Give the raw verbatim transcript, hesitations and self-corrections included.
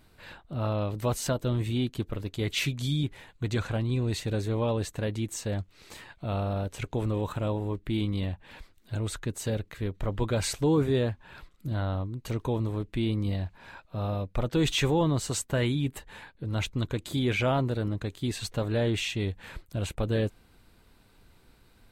в двадцатом веке, про такие очаги, где хранилась и развивалась традиция церковного хорового пения Русской Церкви, про богословие церковного пения, про то, из чего оно состоит, на, на какие жанры, на какие составляющие распадает.